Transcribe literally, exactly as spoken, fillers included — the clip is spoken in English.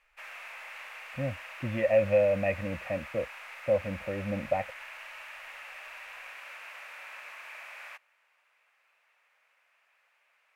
Yeah. Did you ever make any attempts at self-improvement back?